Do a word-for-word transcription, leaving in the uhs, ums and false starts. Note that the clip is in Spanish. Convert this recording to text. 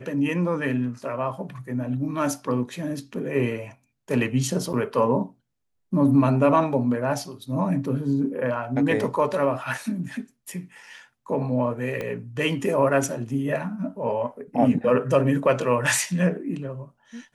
dependiendo del trabajo, porque en algunas producciones de Televisa, sobre todo, nos mandaban bomberazos, ¿no? Entonces, eh, a mí me Ok. tocó trabajar sí, como de veinte horas al día o, y Anda. dor- dormir cuatro horas y, la- y luego